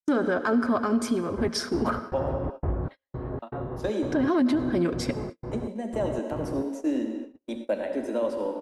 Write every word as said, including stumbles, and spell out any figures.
社的 uncle auntie 们会出。哦，啊，所以对他们就很有钱。哎，那这样子当初是你本来就知道说